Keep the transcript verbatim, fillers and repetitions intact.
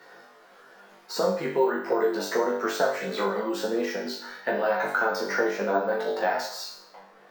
Some people reported distorted perceptions or hallucinations and lack of concentration on mental tasks.